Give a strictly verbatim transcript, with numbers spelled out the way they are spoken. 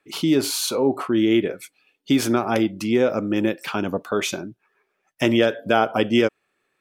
he is so creative. He's an idea a minute kind of a person. And yet that idea